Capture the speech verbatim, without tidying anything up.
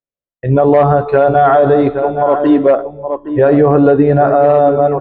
إن الله كان عليكم رقيبا. يا أيها الذين آمنوا